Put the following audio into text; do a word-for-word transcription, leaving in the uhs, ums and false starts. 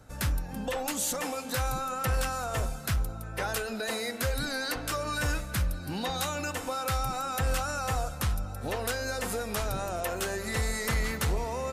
बहुत समझाया कर नहीं बिल्कुल मान पराया हुण अज़मा